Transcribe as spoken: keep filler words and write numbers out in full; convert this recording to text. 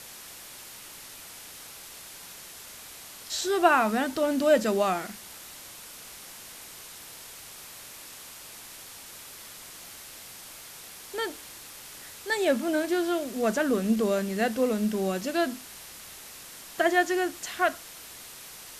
是吧？原来多伦多也叫沃尔。那那也不能就是我在伦敦，你在多伦多，这个大家这个差